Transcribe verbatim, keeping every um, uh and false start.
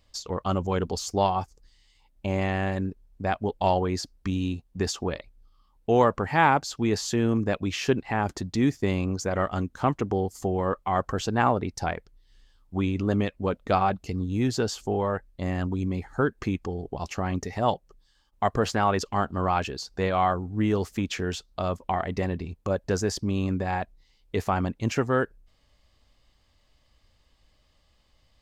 or unavoidable sloth, and that will always be this way. Or perhaps we assume that we shouldn't have to do things that are uncomfortable for our personality type. We limit what God can use us for, and we may hurt people while trying to help. Our personalities aren't mirages. They are real features of our identity. But does this mean that if I'm an introvert,